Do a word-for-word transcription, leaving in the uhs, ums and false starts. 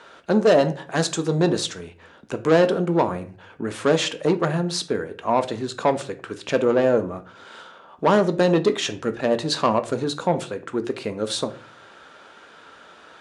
And then, as to the ministry, the bread and wine refreshed Abraham's spirit after his conflict with Chedorlaomer, while the benediction prepared his heart for his conflict with the king of Sodom.